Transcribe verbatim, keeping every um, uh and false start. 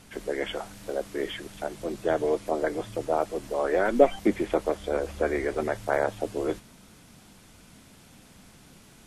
Esetleges a településünk szempontjából, ott van legrosszabb állapotban a járda. Pici szakasz elég ez a megpályázható.